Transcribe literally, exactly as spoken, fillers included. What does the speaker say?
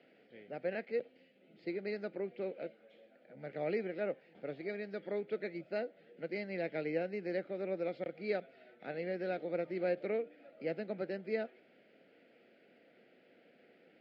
Sí. La pena es que siguen vendiendo productos en Mercado Libre, claro, pero siguen vendiendo productos que quizás no tienen ni la calidad ni de lejos de los de la Sarquía a nivel de la cooperativa de Troll y hacen competencia